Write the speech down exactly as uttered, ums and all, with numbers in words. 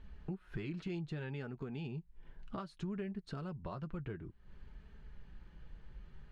Fail చేయించానని అనుకొని ఆ student చాలా బాధపడ్డాడు.